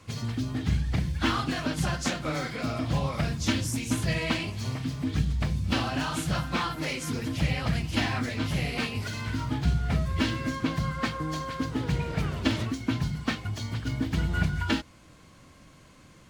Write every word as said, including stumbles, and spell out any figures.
I'll never touch a burger or a juicy steak, but I'll stuff my face with kale and carrot cake.